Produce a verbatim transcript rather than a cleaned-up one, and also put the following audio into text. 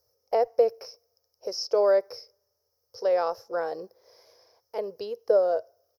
epic, historic playoff run and beat the